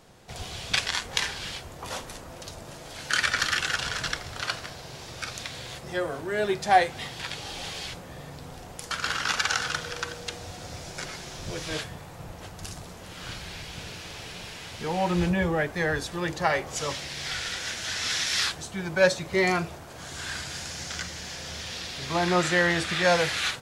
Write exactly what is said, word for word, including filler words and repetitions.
Here we're really tight with the, the old and the new right there. It's really tight, so just do the best you can to blend those areas together.